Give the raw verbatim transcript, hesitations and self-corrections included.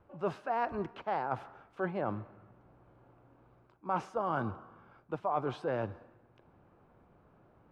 the fattened calf for him. My son, the father said,